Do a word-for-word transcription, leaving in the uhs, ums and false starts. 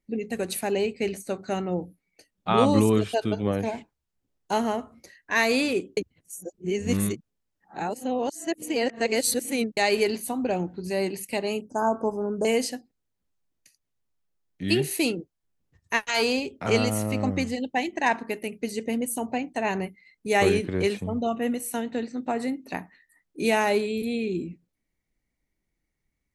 bonita que eu te falei, que eles tocando Ah, blues, blues, cantando tudo mais. música. Aham. Aí, existe. Hum, Ah, eu sou deficiente, assim, e aí eles são brancos, e aí eles querem entrar, o povo não deixa. e? Enfim, aí eles ficam Ah, pedindo para entrar, porque tem que pedir permissão para entrar, né? E pode aí crer, eles não sim. dão a permissão, então eles não podem entrar. E aí